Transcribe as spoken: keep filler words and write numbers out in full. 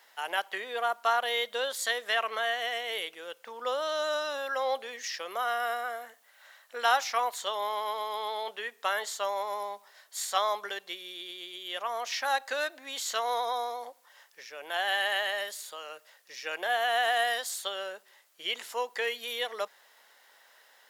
La nature apparaît de ses vermeils tout le long du chemin. La chanson du pinson semble dire en chaque buisson: jeunesse, jeunesse, il faut cueillir le...